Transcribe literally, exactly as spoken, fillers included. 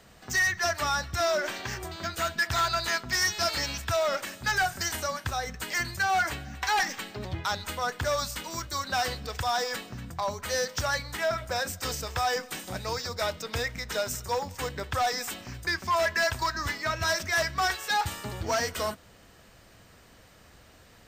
Children want her. Them not the corner and them peace them in store. Now left this outside, indoor. Hey! And for those who do nine to five, out there trying their best to survive. I know you got to make it, just go for the price. Before they could realize, gay man, sir, wake up.